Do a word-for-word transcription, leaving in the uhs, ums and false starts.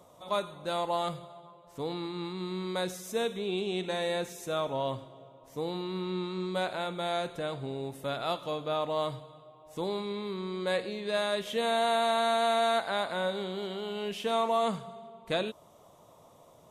قدره ثم السبيل يسره ثم أماته فأقبره ثم إذا شاء أنشره كلا